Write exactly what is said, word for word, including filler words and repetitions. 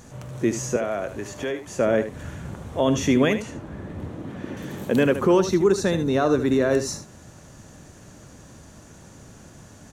this uh, this Jeep. So on she went. And then of course you would have seen in the other videos